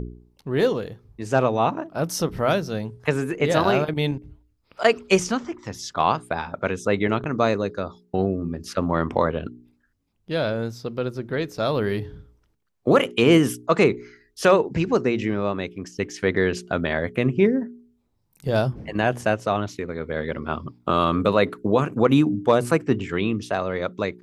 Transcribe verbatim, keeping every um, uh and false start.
Really? Is that a lot? That's surprising. Because it's, it's yeah, only. I mean, like it's nothing to scoff at, but it's like you're not going to buy like a home in somewhere important. Yeah, it's, but it's a great salary. What is okay? So people daydream about making six figures American here. Yeah, and that's that's honestly like a very good amount. Um, but like, what what do you? What's like the dream salary up? Like,